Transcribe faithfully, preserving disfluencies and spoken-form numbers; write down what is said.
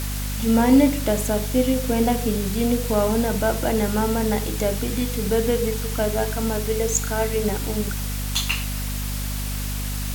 Jumanne tutasafiri kwenda kijijini kuwaona baba na mama na itabidi tubebe vitu kadhaa kama vile sukari na unga.